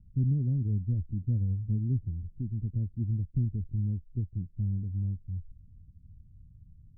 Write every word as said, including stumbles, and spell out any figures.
They no longer addressed each other. They listened, seeking to catch even the faintest and most distant sound of marching.